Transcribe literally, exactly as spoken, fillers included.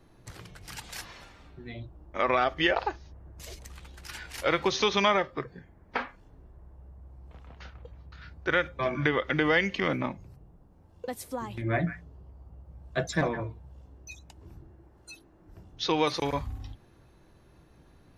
राफिया, अरे कुछ तो सुना रैप करके। तेरा डिव, डिवाइन क्यों है नाम? Let's fly. डिवाइन अच्छा हो। सोवा सोवा